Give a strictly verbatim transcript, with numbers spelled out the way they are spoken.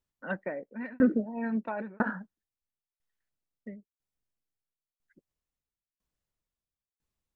Ok. É um parvo. Sim.